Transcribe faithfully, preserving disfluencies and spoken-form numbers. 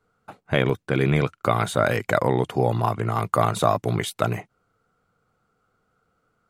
Heilutteli nilkkaansa eikä ollut huomaavinaankaan saapumistani.